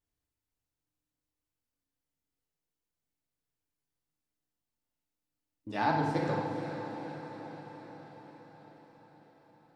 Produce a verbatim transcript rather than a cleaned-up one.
Ya, perfecto.